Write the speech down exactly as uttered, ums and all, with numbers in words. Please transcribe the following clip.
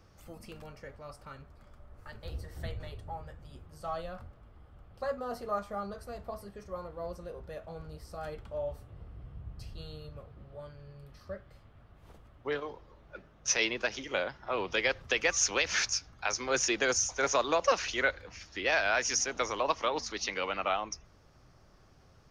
fourteen one trick last time. And eight of Fate Mate on the Xayah. Played Mercy last round. Looks like possibly pushed around the rolls a little bit on the side of Team One Trick. Will they need a healer? Oh, they get they get Swift as Mercy. There's there's a lot of hero. Yeah, as you said, there's a lot of role switching going around.